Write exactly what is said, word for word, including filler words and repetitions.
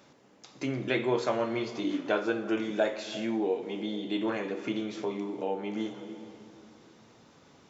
think let go of someone means they doesn't really likes you, or maybe they don't have the feelings for you, or maybe